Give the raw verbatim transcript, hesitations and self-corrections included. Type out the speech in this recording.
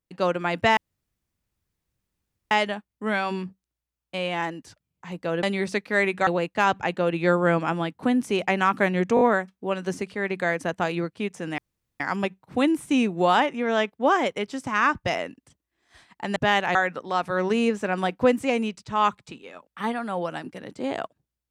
go to my bed room and I go to and your security guard. I wake up, I go to your room. I'm like, Quincy, I knock on your door. One of the security guards that thought you were cutes in there. I'm like, Quincy, what? You were like, what? It just happened. And the bed guard lover leaves and I'm like, Quincy, I need to talk to you. I don't know what I'm going to do.